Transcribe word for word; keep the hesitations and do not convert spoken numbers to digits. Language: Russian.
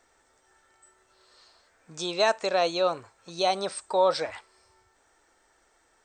девятый район я не в коже